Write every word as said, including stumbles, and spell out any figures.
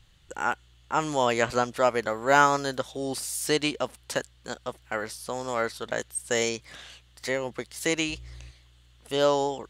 I, I'm well, yes, I'm driving around in the whole city of te- of Arizona, or should I say, Jailbreak City, Ville,